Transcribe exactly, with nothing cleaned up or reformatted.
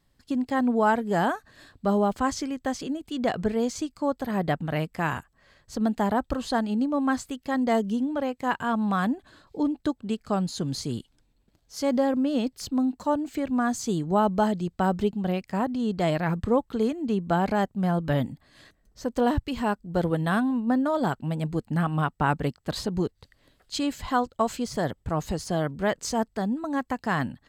Yakinkan warga bahwa fasilitas ini tidak beresiko terhadap mereka. Sementara perusahaan ini memastikan daging mereka aman untuk dikonsumsi. Cedar Meats mengkonfirmasi wabah di pabrik mereka di daerah Brooklyn di barat Melbourne, setelah pihak berwenang menolak menyebut nama pabrik tersebut. Chief Health Officer Profesor Brett Sutton mengatakan